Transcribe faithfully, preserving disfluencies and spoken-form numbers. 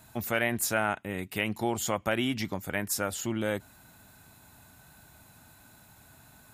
conferenza eh, che è in corso a Parigi, conferenza sul